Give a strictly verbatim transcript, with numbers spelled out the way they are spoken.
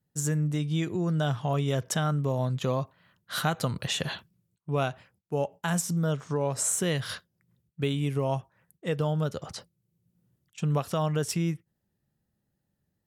زندگی او نهایتاً با آنجا ختم بشه و با عزم راسخ به این راه ادامه داد. چون وقت آن رسید